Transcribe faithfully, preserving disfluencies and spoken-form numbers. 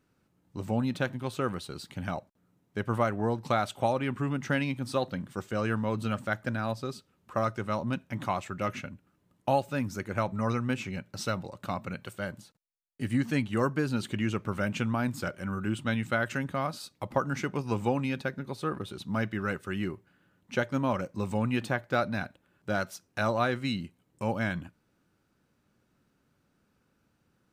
Livonia Technical Services can help. They provide world-class quality improvement training and consulting for failure modes and effect analysis, product development, and cost reduction. All things that could help Northern Michigan assemble a competent defense. If you think your business could use a prevention mindset and reduce manufacturing costs, a partnership with Livonia Technical Services might be right for you. Check them out at livonia tech dot net. That's L I V O N